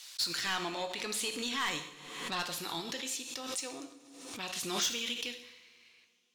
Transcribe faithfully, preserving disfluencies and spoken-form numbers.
und käme am Abend um sieben Uhr heim. Wäre das eine andere Situation? Wäre das noch schwieriger?